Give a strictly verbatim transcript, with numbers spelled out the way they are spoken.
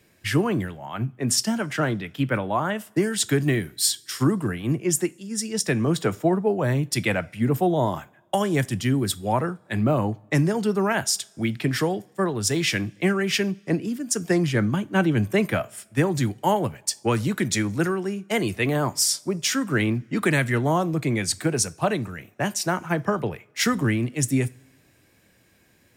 enjoying your lawn instead of trying to keep it alive? There's good news. TruGreen is the easiest and most affordable way to get a beautiful lawn. All you have to do is water and mow, and they'll do the rest. Weed control, fertilization, aeration, and even some things you might not even think of. They'll do all of it, while you can do literally anything else. With TruGreen, you can have your lawn looking as good as a putting green. That's not hyperbole. TruGreen is the